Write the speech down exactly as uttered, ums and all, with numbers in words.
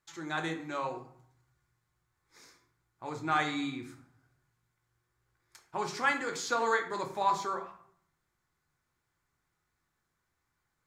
pastoring, I didn't know. I was naive. I was trying to accelerate Brother Foster